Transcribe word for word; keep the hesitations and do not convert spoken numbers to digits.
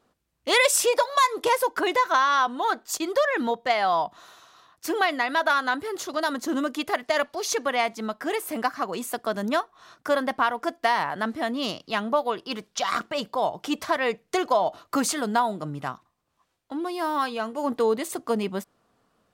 이래 시동만 계속 걸다가 뭐 진도를 못 빼요. 정말 날마다 남편 출근하면 저놈의 기타를 때려 부셔버려야지 뭐 그래 생각하고 있었거든요. 그런데 바로 그때 남편이 양복을 이리 쫙 빼입고 기타를 들고 거실로 나온 겁니다. 엄마야, 양복은 또 어디서 꺼내 입었어?